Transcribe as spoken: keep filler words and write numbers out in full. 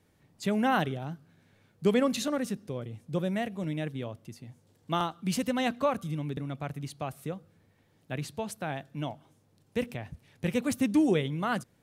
C'è un'area dove non ci sono recettori, dove emergono i nervi ottici. Ma vi siete mai accorti di non vedere una parte di spazio? La risposta è no. Perché? Perché queste due immagini